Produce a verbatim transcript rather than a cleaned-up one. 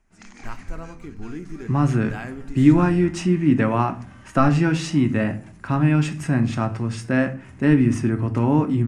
まず ビーワイユー ティーブイ ではスタジオ C でカメオ出演者としてデビューすることを夢